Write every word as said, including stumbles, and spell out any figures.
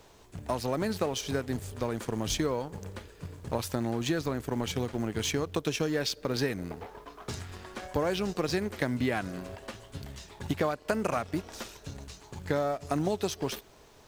Els elements de la societat de la informació, les tecnologies de la informació i la comunicació, tot això ja és present, però és un present canviant i que va tan ràpid que en moltes qüestions